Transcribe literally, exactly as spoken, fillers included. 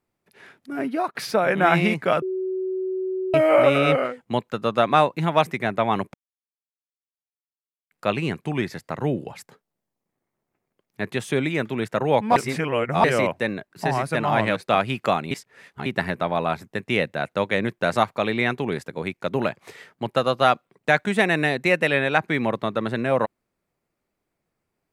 Mä en jaksa enää niin. hikata. Niin, mutta tota, mä oon ihan vastikään tavannut liian tulisesta ruuasta. Että jos syö liian tulista ruokaa, se sitten, se Oha, sitten se aiheuttaa hikaa, niin mitä he tavallaan sitten tietää, että okei, nyt tämä safka oli liian tulista, kun hikka tulee. Mutta tota, tämä kyseinen tieteellinen läpimurto on tämmöisen neuro